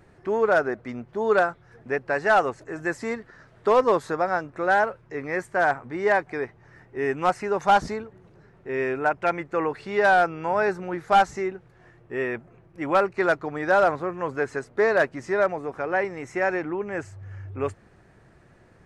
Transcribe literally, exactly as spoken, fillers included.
de pintura, detallados, es decir, todos se van a anclar en esta vía que eh, no ha sido fácil, eh, la tramitología no es muy fácil, eh, igual que la comunidad a nosotros nos desespera, quisiéramos ojalá iniciar el lunes los